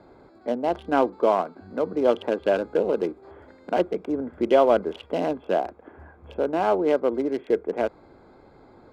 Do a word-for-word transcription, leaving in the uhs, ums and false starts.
And that's now gone. Nobody else has that ability. And I think even Fidel understands that. So now we have a leadership that has